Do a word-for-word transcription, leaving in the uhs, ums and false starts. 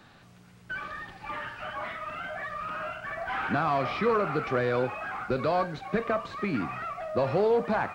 Now, sure of the trail, the dogs pick up speed. The whole pack